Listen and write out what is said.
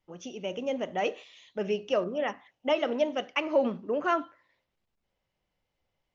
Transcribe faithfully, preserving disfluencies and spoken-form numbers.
của chị về cái nhân vật đấy, bởi vì kiểu như là đây là một nhân vật anh hùng đúng không?